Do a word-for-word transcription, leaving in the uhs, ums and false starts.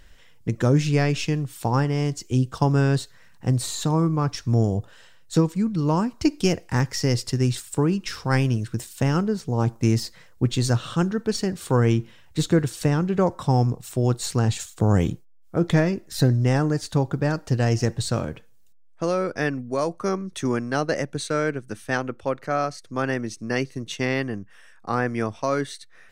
negotiation, finance, e-commerce, and so much more. So if you'd like to get access to these free trainings with founders like this, which is one hundred percent free, just go to founder.com forward slash free. Okay, so now let's talk about today's episode. Hello and welcome to another episode of the Founder Podcast. My name is Nathan Chan and I am your host.